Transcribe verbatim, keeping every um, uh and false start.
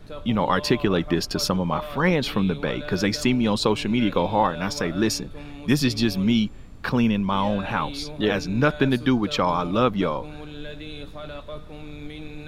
you know, articulate this to some of my friends from the Bay, because they see me on social media go hard, and I say, listen, this is just me cleaning my own house. Yeah. It has nothing to do with y'all. I love y'all.